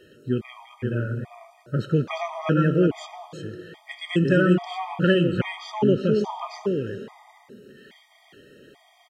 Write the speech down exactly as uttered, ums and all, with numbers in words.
io ascoltare la mia voce, diventerai reggia, solo pastore.